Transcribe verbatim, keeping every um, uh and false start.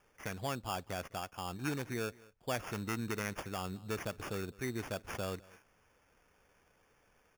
trent horn podcast dot com. Even if your question didn't get answered on this episode or the previous episode,